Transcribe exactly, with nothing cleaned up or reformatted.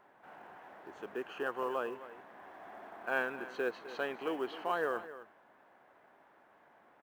It's a big Chevrolet. And it says Saint Louis Fire.